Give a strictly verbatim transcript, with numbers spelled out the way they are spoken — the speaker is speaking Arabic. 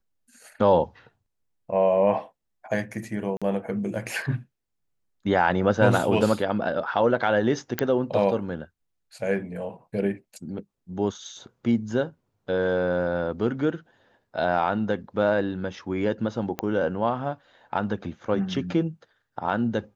اه. اه، حاجات كتير والله، انا بحب الاكل. يعني مثلا بص قدامك يا بص. عم، هقول لك على ليست كده وانت اختار اه، منها. ساعدني، اه يا ريت. م- بص، بيتزا، آه برجر، آه عندك بقى المشويات مثلا بكل انواعها، عندك الفرايد مم. تشيكن، عندك